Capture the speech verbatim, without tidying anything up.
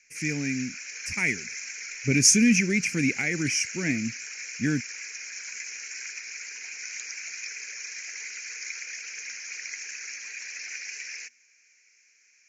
feeling tired. But as soon as you reach for the Irish Spring, you're